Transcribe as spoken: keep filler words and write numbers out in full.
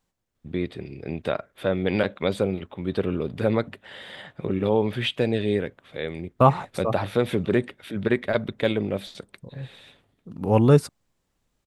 بيت إن انت فاهم منك مثلا الكمبيوتر اللي قدامك، واللي هو مفيش تاني غيرك، فاهمني؟ صح فانت صح. حرفيا في البريك في البريك اب بتكلم نفسك. والله صح.